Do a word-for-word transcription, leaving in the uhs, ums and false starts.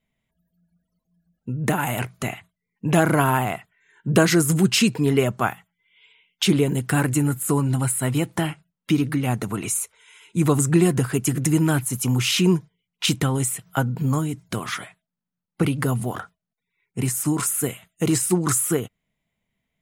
Дайрте, Дарае, даже звучит нелепо. Члены координационного совета переглядывались, и во взглядах этих двенадцати мужчин читалось одно и то же. Приговор. Ресурсы, ресурсы.